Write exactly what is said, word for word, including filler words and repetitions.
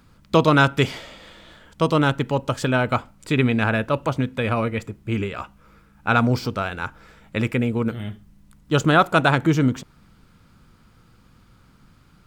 Toto näytti, Toto näytti Bottakselle aika silmin nähden, että oppas nyt ihan oikeasti hiljaa. Älä mussuta enää. Eli niin kun, mm. jos mä jatkan tähän kysymykseen,